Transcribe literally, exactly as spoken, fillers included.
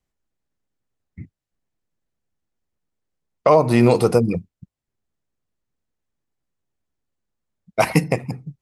اه، دي نقطة تانية.